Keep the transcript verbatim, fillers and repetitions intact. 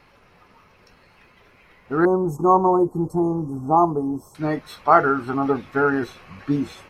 The rooms normally contained zombies, snakes, spiders, and other various beasts.